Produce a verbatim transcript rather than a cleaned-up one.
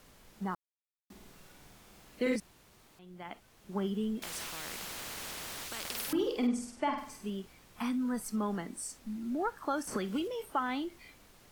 Now, there's that waiting is hard. But if we inspect the endless moments more closely, we may find